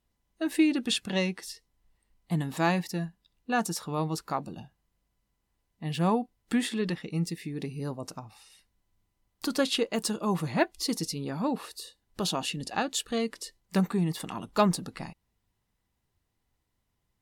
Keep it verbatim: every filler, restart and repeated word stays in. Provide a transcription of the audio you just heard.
een vierde bespreekt en een vijfde laat het gewoon wat kabbelen. En zo puzzelen de geïnterviewden heel wat af. Totdat je het erover hebt, zit het in je hoofd. Pas als je het uitspreekt, dan kun je het van alle kanten bekijken.